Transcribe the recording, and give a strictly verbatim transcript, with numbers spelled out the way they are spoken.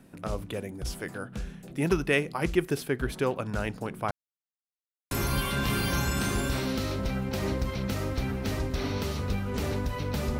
of getting this figure. At the end of the day, I'd give this figure still a nine point five.